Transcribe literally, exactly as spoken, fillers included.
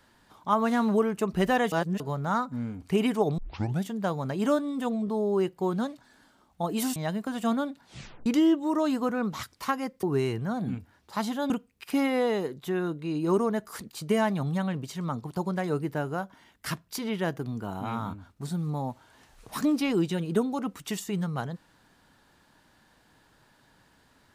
아, 왜냐면 뭐를 좀 배달해 주거나 음. 대리로 업무 해준다거나 이런 정도의 거는 어, 있을 수 있냐. 그래서 저는 일부러 이거를 막 타겟 외에는 음. 사실은 그렇게 저기 여론에 큰 지대한 영향을 미칠 만큼 더군다나 여기다가 갑질이라든가 음. 무슨 뭐 황제 의전 이런 거를 붙일 수 있는 말은